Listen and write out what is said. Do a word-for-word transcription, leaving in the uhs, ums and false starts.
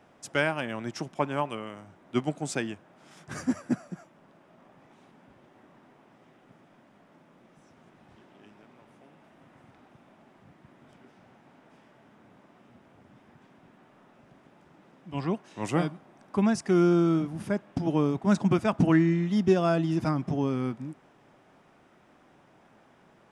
expert et on est toujours preneur de, de bons conseils. Bonjour. Bonjour. Euh, comment est-ce que vous faites pour euh, comment est-ce qu'on peut faire pour libéraliser, enfin pour euh,